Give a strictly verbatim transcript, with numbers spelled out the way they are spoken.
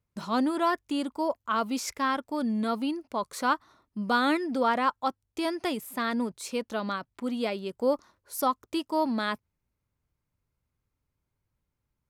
धनु र तीरको आविष्कारको नवीन पक्ष बाणद्वारा अत्यन्तै सानो क्षेत्रमा पुऱ्याइएको शक्तिको मात्राको प्रदर्शन हो।